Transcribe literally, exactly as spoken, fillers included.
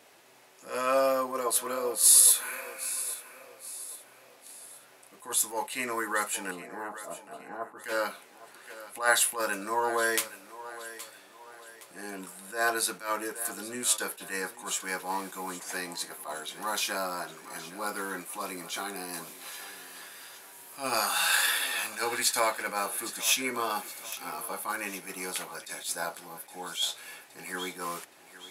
Uh, what else? What else? Of course, the volcano eruption in Africa, flash flood in Norway, and that is about it for the news stuff today. Of course, we have ongoing things. You got fires in Russia, and, and weather, and flooding in China, and uh, nobody's talking about Fukushima. Uh, if I find any videos, I'll attach that below, of course. And here we go.